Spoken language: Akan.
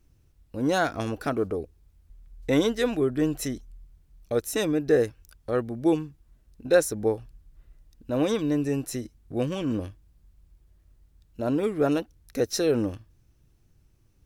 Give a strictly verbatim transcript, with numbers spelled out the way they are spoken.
Onya ahomka dodo. Enyigye mbɔdu nti, ɔteɛ mu dɛ ɔrebobom dɛ sebɔ. Na wonyim ne ndze nti, wohuu no. Na no wura no kɛkyeree no.